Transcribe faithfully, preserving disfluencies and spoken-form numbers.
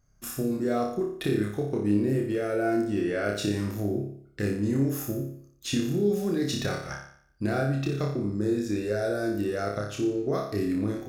Fumbi akutte ebikopo bina ebya langi eya kyenvu, emmyufu, kivuuvu ne kitaka n'abiteeka ku mmeeza eya langi eya kacungwa erimu